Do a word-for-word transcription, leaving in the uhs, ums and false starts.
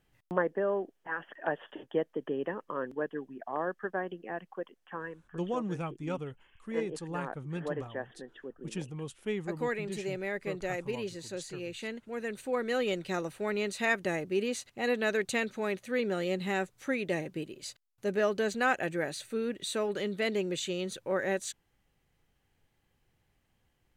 My bill asks us to get the data on whether we are providing adequate time for the one without the other creates a lack of mental balance, which is the most favorable. According to the American Diabetes Association, more than four million Californians have diabetes, and another ten point three million have pre-diabetes. The bill does not address food sold in vending machines or at